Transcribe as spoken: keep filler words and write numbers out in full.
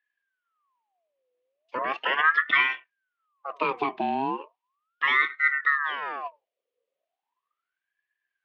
Terus sekarang juga udah jadi